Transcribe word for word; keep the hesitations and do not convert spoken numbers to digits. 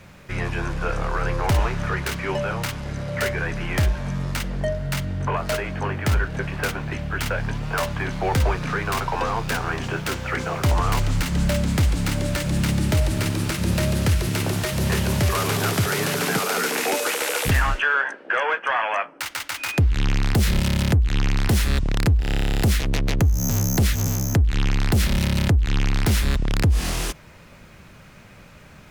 The engines uh, running normally, three good fuel cells, three good A P Us. Velocity twenty-two fifty-seven feet per second. Altitude four point three nautical miles. Downrange distance three nautical miles. Engine throttling up, three engine now, one hundred four percent. Challenger, go and throttle up.